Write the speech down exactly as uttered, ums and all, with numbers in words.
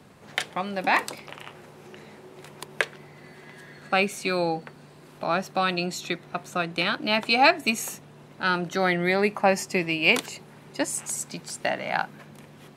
from the back. Place your bias binding strip upside down. Now if you have this um, join really close to the edge, just stitch that out.